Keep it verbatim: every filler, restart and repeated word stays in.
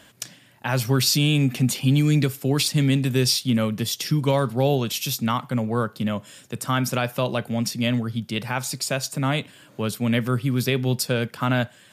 as we're seeing continuing to force him into this, you know, this two guard role, it's just not going to work. You know, the times that I felt like once again where he did have success tonight was whenever he was able to kind of